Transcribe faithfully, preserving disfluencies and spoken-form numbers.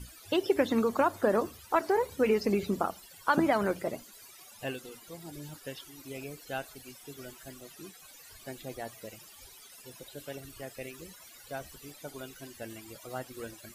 एक ही प्रश्न को क्रॉप करो और तुरंत वीडियो सोल्यूशन पाओ। अभी डाउनलोड करें। हेलो दोस्तों, हमें यहाँ प्रश्न दिया गया है चार सौ बीस के गुणनखंडों की संख्या ज्ञात करें। तो सबसे पहले हम क्या करेंगे, चार सौ बीस का गुणनखंड कर लेंगे, अभाज्य गुणनखंड।